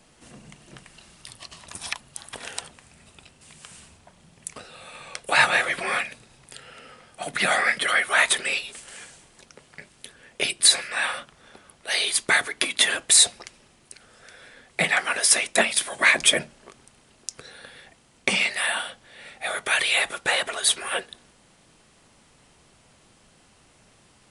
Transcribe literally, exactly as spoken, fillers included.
Well, everyone, hope y'all enjoyed watching me eat some uh, Lay's barbecue chips. And I'm going to say thanks for watching. And uh, everybody have a fabulous one.